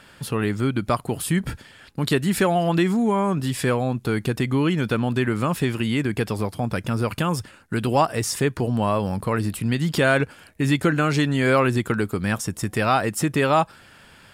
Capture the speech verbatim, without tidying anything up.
sur les vœux de Parcoursup. Donc il y a différents rendez-vous, hein, différentes catégories, notamment dès le vingt février de quatorze heures trente à quinze heures quinze. Le droit, est-ce fait pour moi ? Ou encore les études médicales, les écoles d'ingénieurs, les écoles de commerce, et cetera, et cetera.